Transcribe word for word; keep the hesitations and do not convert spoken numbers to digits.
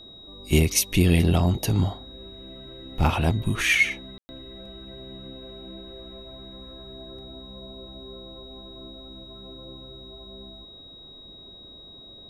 et expirez lentement par la bouche.